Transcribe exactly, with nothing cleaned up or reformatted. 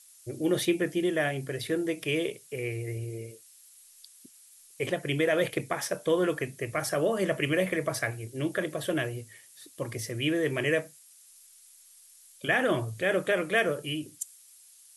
Uno siempre tiene la impresión de que eh, es la primera vez que pasa todo lo que te pasa a vos, es la primera vez que le pasa a alguien, nunca le pasó a nadie, porque se vive de manera, claro, claro, claro, claro, y